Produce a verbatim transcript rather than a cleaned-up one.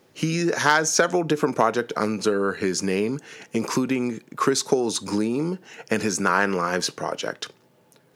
He has several different projects under his name, including Chris Cole's Gleam and his Nine Lives project.